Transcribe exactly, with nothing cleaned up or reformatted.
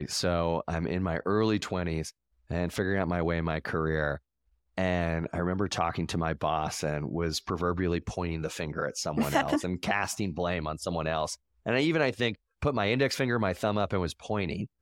So I'm in my early twenties and figuring out my way in my career. And I remember talking to my boss and was proverbially pointing the finger at someone else and casting blame on someone else. And I even, I think, put my index finger, my thumb up and was pointing.